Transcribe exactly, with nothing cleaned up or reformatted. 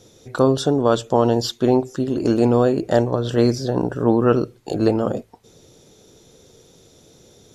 Nicholson was born in Springfield, Illinois and was raised in rural Illinois.